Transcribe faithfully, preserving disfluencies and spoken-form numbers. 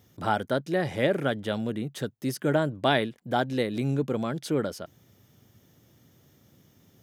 भारतांतल्या हेर राज्यांमदीं छत्तीसगढांत बायल, दादले लिंग प्रमाण चड आसा.